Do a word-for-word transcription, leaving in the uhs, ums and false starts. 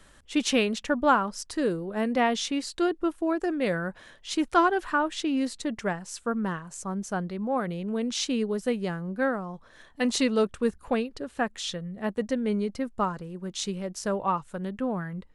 She changed her blouse, too, and as she stood before the mirror she thought of how she used to dress for Mass on Sunday morning when she was a young girl, and she looked with quaint affection at the diminutive body which she had so often adorned.